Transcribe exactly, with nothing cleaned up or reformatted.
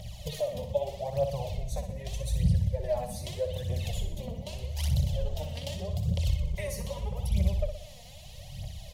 Quest'anno ho guardato un sacco di recensioni di Galeazzi, di altre gente su YouTube, ero convinto, e il secondo motivo